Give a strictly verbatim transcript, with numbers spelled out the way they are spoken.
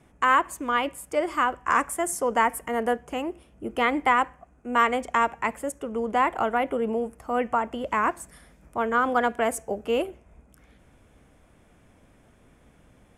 Apps might still have access, so that's another thing. You can tap manage app access to do that. Alright, to remove third party apps. For now I'm gonna press OK.